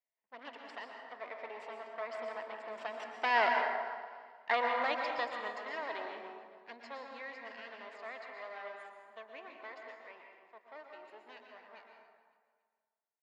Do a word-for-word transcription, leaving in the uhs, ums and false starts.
one hundred percent of what you're producing, of course, you know, that makes no sense. But I liked this mentality until years went on and I started to realize the reimbursement rate for pro fees is not going up.